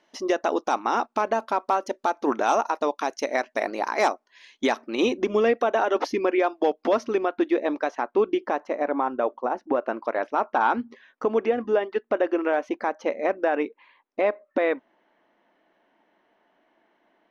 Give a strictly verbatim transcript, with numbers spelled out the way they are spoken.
senjata utama pada kapal cepat rudal atau K C R T N I A L, yakni dimulai pada adopsi meriam Bofors lima puluh tujuh M K satu di K C R Mandaw Class buatan Korea Selatan, kemudian berlanjut pada generasi K C R dari E P